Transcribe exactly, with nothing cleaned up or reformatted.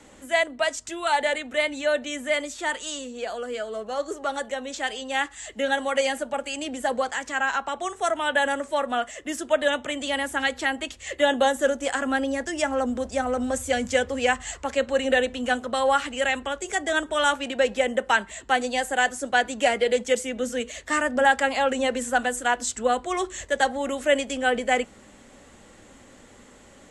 Zen Batch dua dari brand Yodi Zen Syar'i. Ya Allah ya Allah, bagus banget gamis syar'inya. Dengan mode yang seperti ini bisa buat acara apapun, formal dan non formal. Disupport dengan perintingan yang sangat cantik, dengan bahan seruti Armaninya tuh yang lembut, yang lemes, yang jatuh ya. Pakai puring dari pinggang ke bawah, dirempel tingkat dengan pola V di bagian depan. Panjangnya seratus empat puluh tiga, dada jersey busui. Karat belakang L D-nya bisa sampai seratus dua puluh. Tetap wudhu friendly, tinggal ditarik